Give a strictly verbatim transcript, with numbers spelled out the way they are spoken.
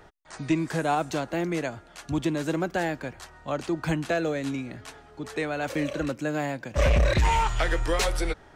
दिन खराब जाता है मेरा, मुझे नजर मत आया कर, और तू घंटा लॉयल नहीं है, कुत्ते वाला फिल्टर मत लगाया कर।